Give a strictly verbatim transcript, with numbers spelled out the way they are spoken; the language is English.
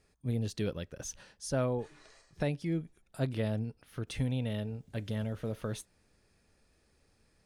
We can just do it like this. So thank you again for tuning in again or for the first